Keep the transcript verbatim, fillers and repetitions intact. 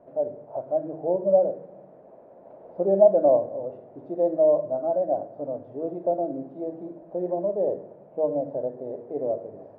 やはり果敢に葬られ、それまでの一連の流れがその十字架の道行きというもので表現されているわけです。